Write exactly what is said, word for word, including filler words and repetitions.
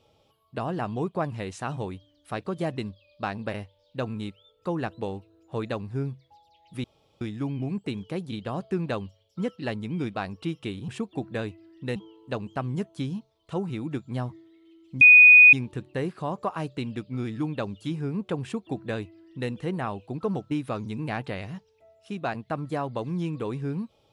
Đó là mối quan hệ xã hội, phải có gia đình, bạn bè, đồng nghiệp, câu lạc bộ, hội đồng hương. Vì người luôn muốn tìm cái gì đó tương đồng, nhất là những người bạn tri kỷ suốt cuộc đời, nên đồng tâm nhất chí, thấu hiểu được nhau. Nhưng thực tế khó có ai tìm được người luôn đồng chí hướng trong suốt cuộc đời, nên thế nào cũng có một đi vào những ngã rẽ. Khi bạn tâm giao bỗng nhiên đổi hướng,